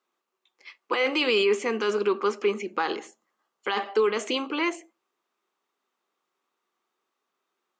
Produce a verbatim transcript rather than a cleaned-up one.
Pueden dividirse en dos grupos principales: fracturas simples